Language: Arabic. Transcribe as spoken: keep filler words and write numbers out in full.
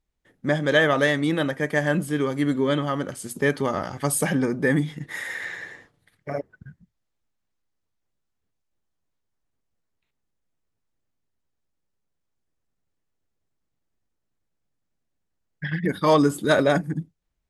مهما لعب عليا مين، انا كده كده هنزل وهجيب اجوان وهعمل اسيستات وهفسح اللي قدامي. خالص، لا لا.